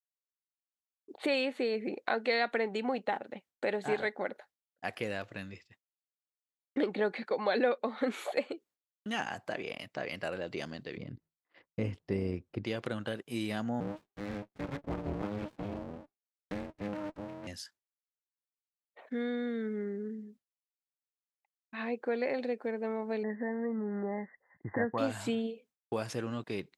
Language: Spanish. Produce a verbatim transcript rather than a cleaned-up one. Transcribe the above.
Sí, sí, sí, aunque aprendí muy tarde, pero sí Ah, recuerdo. ¿a qué edad aprendiste? Creo que como a los once. Ah, está bien, está bien, está relativamente bien. Este, ¿qué te iba a preguntar? Y digamos, es, Mm. Ay, ¿cuál es el recuerdo más feliz de mi niñez? quizás Creo que puedas, sí. puedas hacer uno que